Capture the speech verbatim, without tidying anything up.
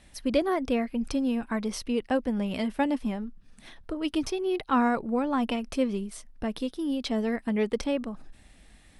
So we did not dare continue our dispute openly in front of him, but we continued our warlike activities by kicking each other under the table.